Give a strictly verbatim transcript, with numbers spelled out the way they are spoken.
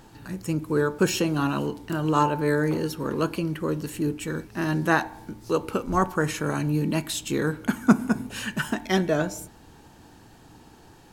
I think we're pushing on a, in a lot of areas. We're looking toward the future, and that will put more pressure on you next year and us.